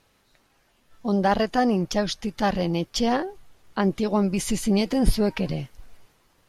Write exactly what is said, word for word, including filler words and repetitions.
Ondarretan Intxaustitarren etxea, Antiguan bizi zineten zuek ere.